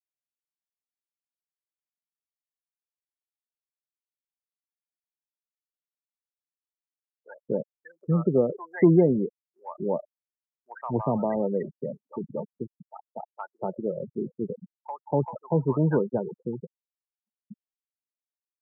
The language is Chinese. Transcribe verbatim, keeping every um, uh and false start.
对，因为这个就愿意我不上班了那一天就比较出奇，把把把这个这这个超超时工作一下给抽下。